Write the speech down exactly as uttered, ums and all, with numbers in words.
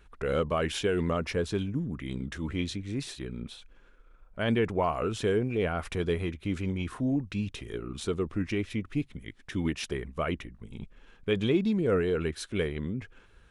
by so much as alluding to his existence, and it was only after they had given me full details of a projected picnic to which they invited me that Lady Muriel exclaimed,